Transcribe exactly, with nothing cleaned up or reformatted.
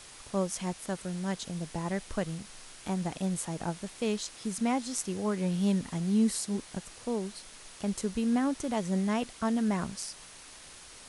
Clothes had suffered much in the battered pudding and the inside of the fish. His Majesty ordered him a new suit of clothes and to be mounted as a knight on a mouse.